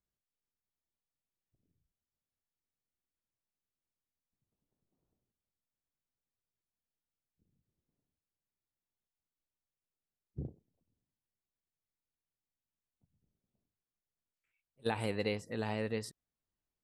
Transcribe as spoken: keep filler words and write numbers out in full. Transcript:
El ajedrez, el ajedrez